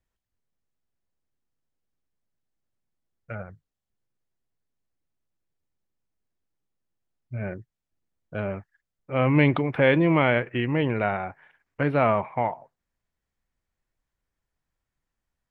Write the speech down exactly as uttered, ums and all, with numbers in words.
à, à, à. Ờ, mình cũng thế nhưng mà ý mình là bây giờ họ